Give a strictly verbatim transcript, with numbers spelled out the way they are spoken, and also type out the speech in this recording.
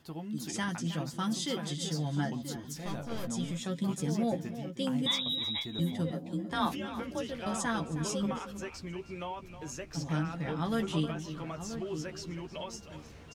以下几种方式支持我们，包括继续收听节目、订阅 YouTube 频道，或者留下五星评论 Archaeology。